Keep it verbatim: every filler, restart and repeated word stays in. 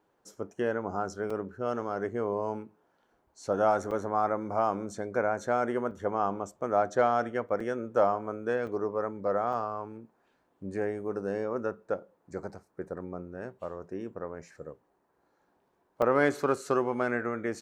स्पत्ये नमः श्रीगुरुभ्यो नमः हरिः ओं सदाशिवसमारम्भां शङ्कराचार्यमध्यमाम् अस्मदाचार्यपर्यन्तां वन्दे गुरुपरम्परां जय गुरुदेव दत्त जगतः पितरं वन्दे पार्वती परमेश्वरं परमेश्वर स्वरूपమైనటువంటి